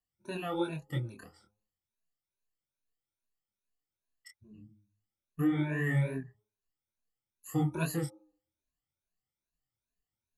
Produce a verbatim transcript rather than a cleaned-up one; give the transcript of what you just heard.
de las buenas técnicas. Eh, Fue un placer.